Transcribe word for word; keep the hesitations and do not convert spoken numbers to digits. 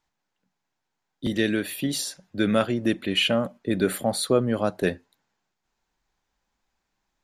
Il est le fils de Marie Desplechin et de François Muratet.